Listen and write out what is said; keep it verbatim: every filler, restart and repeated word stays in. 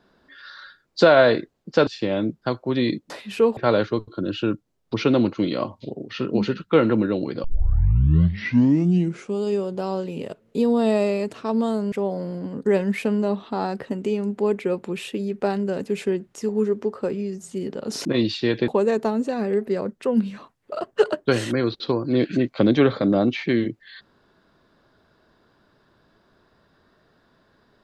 在在前，他估计可以说对他来说可能是不是那么重要，我我是我是个人这么认为的。你说的有道理，因为他们这种人生的话，肯定波折不是一般的，就是几乎是不可预计的。那一些对活在当下还是比较重要。对，没有错，你你可能就是很难去